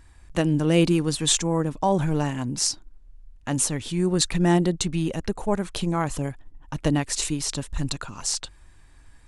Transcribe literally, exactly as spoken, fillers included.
Then the lady was restored of all her lands, and Sir Hugh was commanded to be at the court of King Arthur at the next feast of Pentecost.